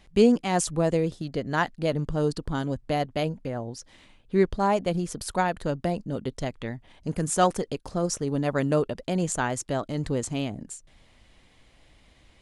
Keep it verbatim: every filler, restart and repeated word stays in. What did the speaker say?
Being asked whether he did not get imposed upon with bad bank bills, he replied that he subscribed to a banknote detector and consulted it closely whenever a note of any size fell into his hands.